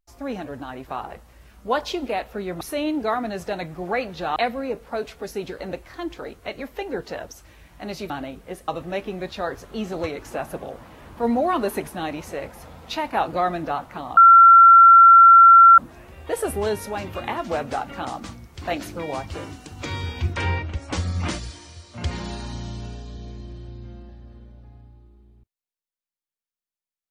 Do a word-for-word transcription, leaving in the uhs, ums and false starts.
three hundred ninety-five dollars. What you get for your scene, Garmin has done a great job. Every approach procedure in the country at your fingertips. And as you money is of making the charts easily accessible. For more on the six ninety-six, check out Garmin dot com. This is Liz Swain for Avweb dot com. Thanks for watching.